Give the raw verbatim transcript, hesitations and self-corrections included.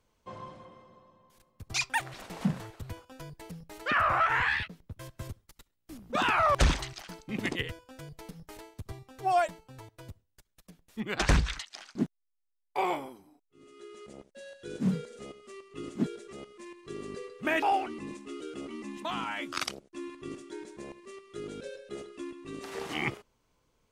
What? Oh. Man on my